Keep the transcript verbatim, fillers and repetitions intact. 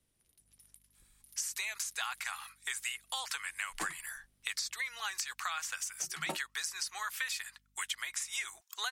Stamps dot com is the ultimate no-brainer. It streamlines your processes to make your business more efficient, which makes you less